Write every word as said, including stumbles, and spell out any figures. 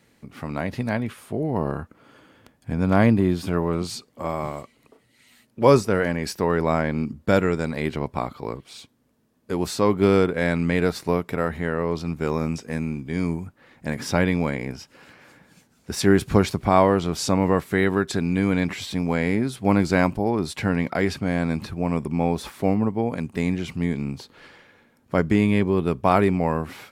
from nineteen ninety-four. In the nineties, there was uh, was there any storyline better than Age of Apocalypse? It was so good and made us look at our heroes and villains in new and exciting ways. The series pushed the powers of some of our favorites in new and interesting ways. One example is turning Iceman into one of the most formidable and dangerous mutants by being able to body morph